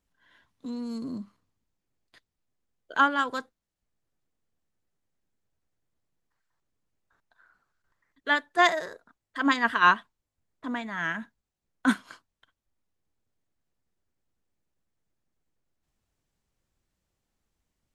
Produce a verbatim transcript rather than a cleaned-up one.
อืมแล้วเราก็แล้วจะทำไมนะคะทำไมนะ